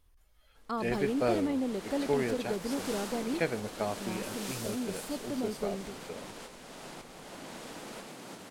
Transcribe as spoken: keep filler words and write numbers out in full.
ఆ David Bowie, భయంకరమైన లెక్కల Victoria టీచర్ Jackson, గదిలోకి రాగానే Kevin McCarthy, నా and సింహం Emo Phillips also starred in నిశ్శబ్దమైపోయింది. the film.